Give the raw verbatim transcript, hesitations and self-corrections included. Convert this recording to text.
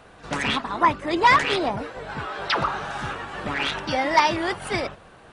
他把外壳压扁。原来如此，